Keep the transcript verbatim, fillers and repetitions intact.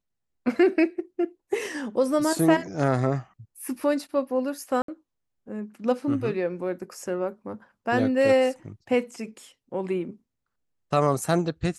O zaman sen Sün aha. SpongeBob olursan, e, Hı lafını hı. bölüyorum bu arada, kusura bakma. Ben Yok yok, de sıkıntı. Patrick olayım. Tamam, sen de